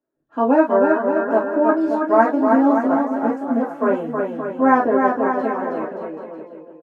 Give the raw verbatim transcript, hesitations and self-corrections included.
However, the Forney's driving wheels are fixed in the frame rather than protected.